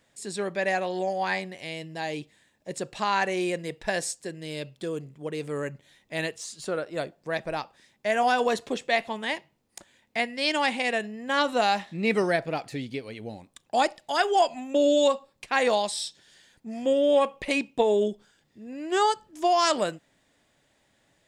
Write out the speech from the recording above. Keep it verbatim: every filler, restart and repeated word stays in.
are a bit out of line, and they it's a party, and they're pissed, and they're doing whatever, and, and it's sort of, you know, wrap it up. And I always push back on that. And then I had another... Never wrap it up till you get what you want. I, I want more chaos, more people, not violent.